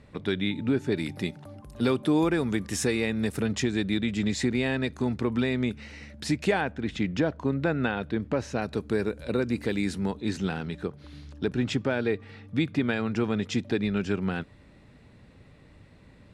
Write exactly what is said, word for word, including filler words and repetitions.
e di due feriti. L'autore, un ventiseienne francese di origini siriane con problemi psichiatrici, già condannato in passato per radicalismo islamico. La principale vittima è un giovane cittadino germano.